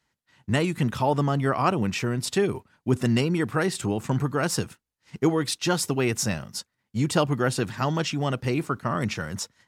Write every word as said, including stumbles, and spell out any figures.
Now you can call them on your auto insurance too with the Name Your Price tool from Progressive. It works just the way it sounds. You tell Progressive how much you want to pay for car insurance,